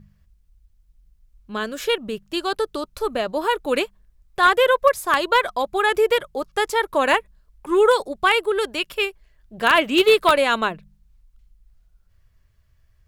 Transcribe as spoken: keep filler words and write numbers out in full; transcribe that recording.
মানুষের ব্যক্তিগত তথ্য ব্যবহার করে তাদের ওপর সাইবার অপরাধীদের অত্যাচার করার ক্রুর উপায়গুলো দেখে গা রি রি করে আমার।